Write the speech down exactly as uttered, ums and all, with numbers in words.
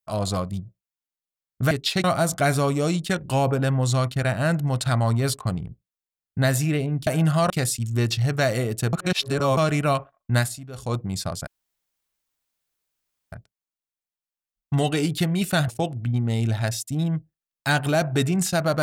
آزادی و چک را از قضایایی که قابل مذاکره اند متمایز کنیم. نظیر این که اینها کسی وجهه و اعتبار اشتراکی را نصیب خود می سازد. موقعی که می فهم فوق بیمیل هستیم، اغلب بدین سبب